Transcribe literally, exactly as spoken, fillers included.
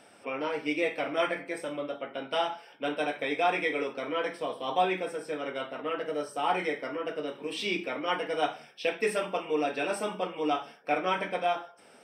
ಹೀಗೆ ಕರ್ನಾಟಕಕ್ಕೆ ಸಂಬಂಧಪಟ್ಟಂತ ನಂತರ ಕೈಗಾರಿಕೆಗಳು, ಕರ್ನಾಟಕ ಸ್ವಾಭಾವಿಕ ಸಸ್ಯವರ್ಗ, ಕರ್ನಾಟಕದ ಸಾರಿಗೆ, ಕರ್ನಾಟಕದ ಕೃಷಿ, ಕರ್ನಾಟಕದ ಶಕ್ತಿ ಸಂಪನ್ಮೂಲ, ಜಲ ಸಂಪನ್ಮೂಲ, ಕರ್ನಾಟಕದ